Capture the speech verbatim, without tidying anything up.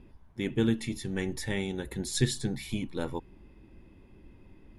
The ability to maintain a consistent heat level.